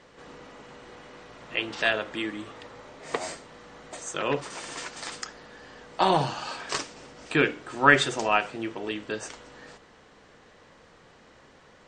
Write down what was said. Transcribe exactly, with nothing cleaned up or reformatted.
Ain't that a beauty? So, oh, good gracious alive, can you believe this?